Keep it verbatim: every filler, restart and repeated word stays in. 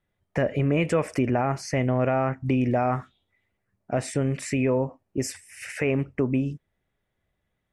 The image of the La Senora de la Asuncio is famed to be